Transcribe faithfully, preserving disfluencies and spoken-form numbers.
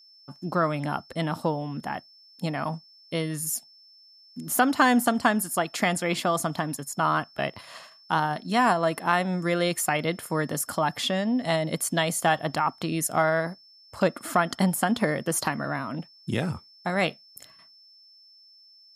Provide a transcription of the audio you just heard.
growing up in a home that, you know, is sometimes, sometimes it's like transracial, sometimes it's not. But uh, yeah, like I'm really excited for this collection. And it's nice that adoptees are put front and center this time around. Yeah. All right.